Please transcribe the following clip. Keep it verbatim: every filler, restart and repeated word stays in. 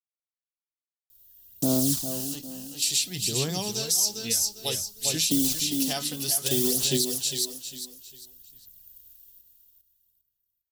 Like, should she be doing all this? Yeah. Like, yeah. should she, she capture this thing? She's, she's, she's,